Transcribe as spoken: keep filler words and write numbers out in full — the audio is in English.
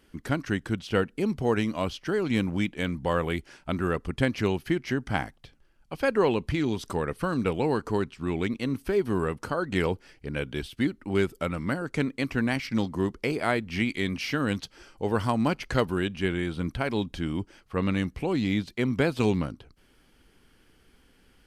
The country could start importing Australian wheat and barley under a potential future pact. A federal appeals court affirmed a lower court's ruling in favor of Cargill in a dispute with an American international group, A I G Insurance, over how much coverage it is entitled to from an employee's embezzlement.